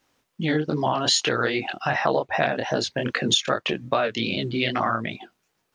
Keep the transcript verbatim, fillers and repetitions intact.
Near the monastery, a helipad has been constructed by the Indian Army.